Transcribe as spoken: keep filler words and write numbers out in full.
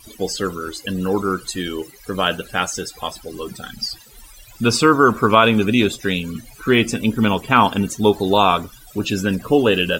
multiple servers in order to provide the fastest possible load times. The server providing the video stream creates an incremental count in its local log, which is then collated at